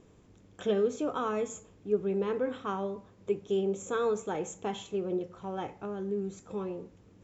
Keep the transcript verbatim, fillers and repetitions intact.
close your eyes, you'll remember how the game sounds like, especially when you collect a loose coin.